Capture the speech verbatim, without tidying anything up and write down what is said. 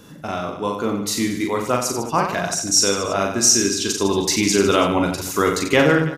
Uh, welcome to the Orthodoxical Podcast. And so uh, this is just a little teaser that I wanted to throw together.